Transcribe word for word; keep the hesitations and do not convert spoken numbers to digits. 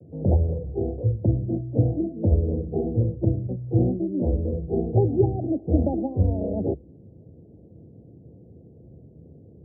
Диабловский базар.